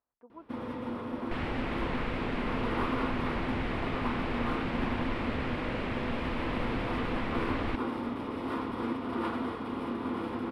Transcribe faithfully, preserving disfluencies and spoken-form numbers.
The wood...